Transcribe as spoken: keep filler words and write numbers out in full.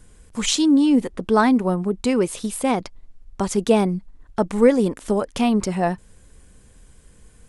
for she knew that the blind one would do as he said. But again, a brilliant thought came to her.